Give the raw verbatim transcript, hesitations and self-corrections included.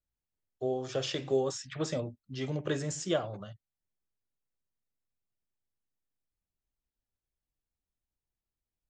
Ou já chegou assim, tipo assim, eu digo no presencial, né?